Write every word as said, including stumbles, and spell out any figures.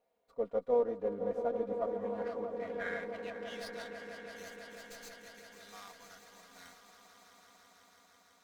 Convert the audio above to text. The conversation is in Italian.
ascoltatori del messaggio di Fabio Megnasciutti. Il mediatista collabora con